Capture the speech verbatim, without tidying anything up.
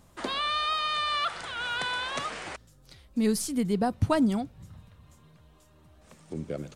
Mais aussi des débats poignants. Vous me permettrez.